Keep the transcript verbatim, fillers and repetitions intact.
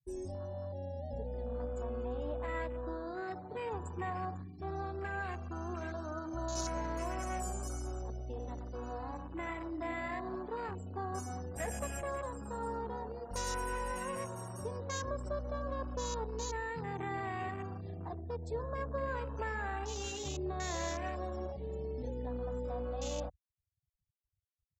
Cuma buat mainan, bukan masalah.